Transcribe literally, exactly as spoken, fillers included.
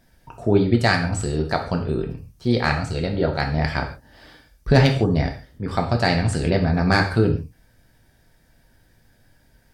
คุยวิจารณ์หนังสือกับคนอื่นที่อ่านหนังสือเล่มเดียวกันเนี่ยครับเพื่อให้คุณเนี่ยมีความเข้าใจหนังสือเล่มนั้นมากขึ้น